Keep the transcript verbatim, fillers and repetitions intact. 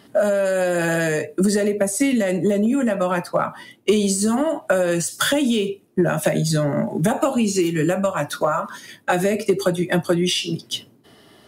euh, vous allez passer la, la nuit au laboratoire. Et ils ont euh, sprayé, là, enfin ils ont vaporisé le laboratoire avec des produits, un produit chimique.